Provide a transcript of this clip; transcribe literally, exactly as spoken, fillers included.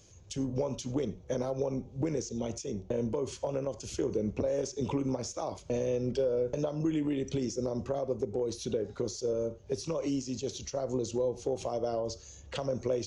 to want to win, and I want winners in my team, and both on and off the field, and players, including my staff. And uh, and I'm really, really pleased, and I'm proud of the boys today, because uh, it's not easy just to travel as well, four or five hours, come and play.